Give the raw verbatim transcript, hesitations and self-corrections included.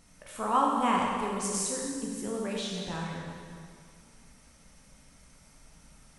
But for all that, there was a certain exhilaration about her.